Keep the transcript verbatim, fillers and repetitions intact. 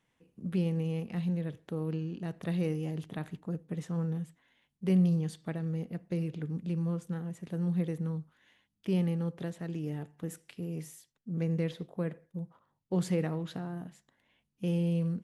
viene a generar toda la tragedia del tráfico de personas, de niños para me- a pedir lim- limosna. A veces las mujeres no tienen otra salida, pues que es vender su cuerpo o ser abusadas. Em,